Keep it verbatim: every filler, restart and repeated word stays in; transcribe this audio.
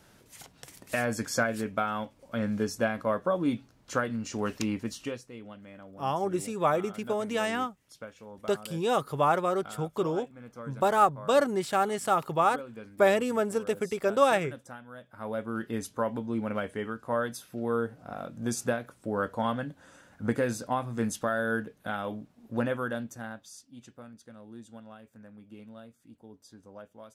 as excited about in this deck are probably Triton Shore Thief. It's just a one mana one. आऊं ॾिसी वाइडी थी पवंदी आहियां त कीअं अख़बार वारो छोकिरो बराबर निशाने सां अख़बार पहिरीं मंज़िल ते फिटी कंदो आहे. However, is probably one of my favorite cards for uh, this deck for a common, because off of Inspired, uh, whenever it untaps, each opponent's going to lose one life, and then we gain life equal to the life lost.